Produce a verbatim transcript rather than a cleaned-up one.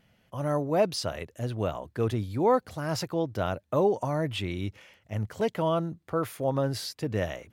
on our website as well. Go to your classical dot org and click on Performance Today.